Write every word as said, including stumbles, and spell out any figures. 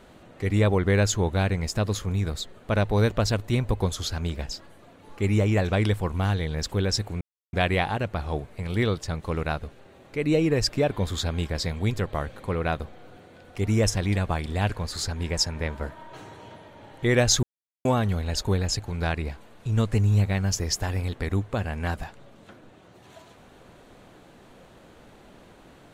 Quería volver a su hogar en Estados Unidos para poder pasar tiempo con sus amigas. Quería ir al baile formal en la escuela secundaria Arapahoe en Littleton, Colorado. Quería ir a esquiar con sus amigas en Winter Park, Colorado. Quería salir a bailar con sus amigas en Denver. Era su último año en la escuela secundaria y no tenía ganas de estar en el Perú para nada.